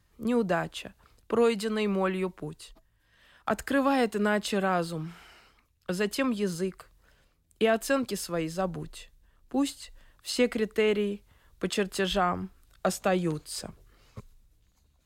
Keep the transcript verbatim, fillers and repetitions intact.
Неудача, пройденный молью путь. Открывает иначе разум, затем язык, и оценки свои забудь. Пусть все критерии по чертежам остаются.